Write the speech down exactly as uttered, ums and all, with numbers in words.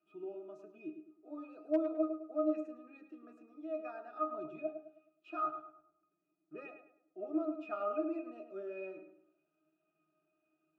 sulu olması değil. O, o, o, o nesnenin üretilmesinin yegane amacı kar. Ve onun karlı bir ne, e,